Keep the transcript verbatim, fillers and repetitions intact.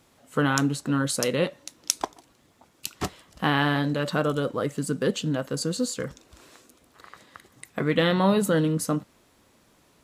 For now, I'm just going to recite it. And I titled it Life is a Bitch and Death is Her Sister. Every day I'm always learning something.